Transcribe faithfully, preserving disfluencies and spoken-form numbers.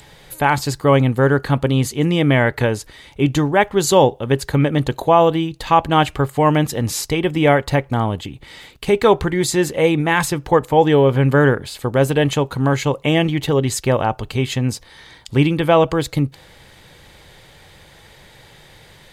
fastest growing inverter companies in the Americas, a direct result of its commitment to quality, top-notch performance, and state-of-the-art technology. Kaco produces a massive portfolio of inverters for residential, commercial, and utility-scale applications. Leading developers can